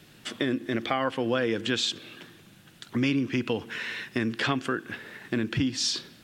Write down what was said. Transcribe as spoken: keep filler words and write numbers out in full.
in, in a powerful way of just meeting people in comfort and in peace.